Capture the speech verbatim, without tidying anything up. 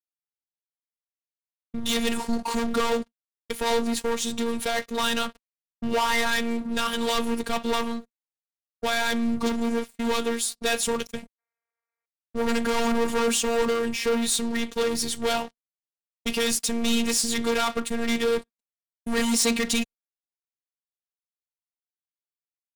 Given who could go, if all of these horses do in fact line up, why I'm not in love with a couple of them, why I'm good with a few others, that sort of thing. We're gonna go in reverse order and show you some replays as well, because to me this is a good opportunity to really sink your teeth